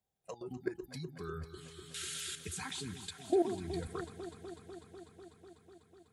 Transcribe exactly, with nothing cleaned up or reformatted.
a little bit deeper. It's actually totally different.